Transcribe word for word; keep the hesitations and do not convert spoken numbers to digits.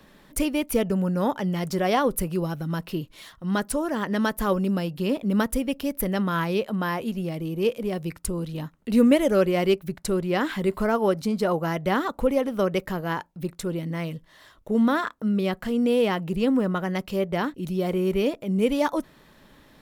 Teithĩtie andũ mũno na njĩra ya ũtegi wa thamaki. Matũũra na mataũni maingĩ nĩ mateithĩkĩte na maĩ ma iria rĩrĩ rĩa Victoria. Riumĩrĩro rĩa Lake Victoria rĩkoragwo Jinja, Uganda, kũrĩa rĩthondekaga Victoria Nile. Kuma mĩaka-inĩ ya ngiri ĩmwe magana kenda, iria rĩrĩ nĩ rĩa